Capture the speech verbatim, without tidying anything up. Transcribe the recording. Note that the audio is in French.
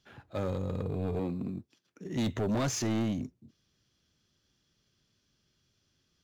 Euh, et pour moi, c'est